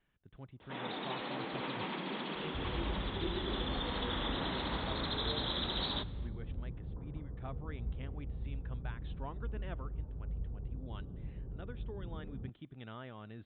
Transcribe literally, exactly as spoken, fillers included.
The twenty-three-yard crossing. We wish Mike a speedy recovery and can't wait to see him come back stronger than ever in twenty twenty-one. Another storyline we've been keeping an eye on is